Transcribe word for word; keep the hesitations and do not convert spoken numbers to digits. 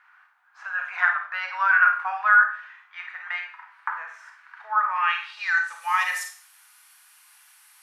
So that if you have a big loaded up folder, you can make this four line here at the widest